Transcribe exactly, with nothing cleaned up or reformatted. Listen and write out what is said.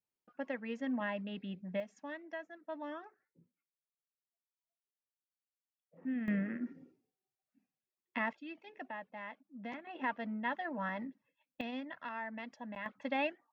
But the reason why maybe this one doesn't belong? Hmm. After you think about that, then I have another one in our mental math today